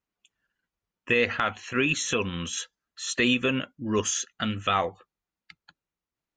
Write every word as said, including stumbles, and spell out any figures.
They had three sons: Stephen, Russ and Val.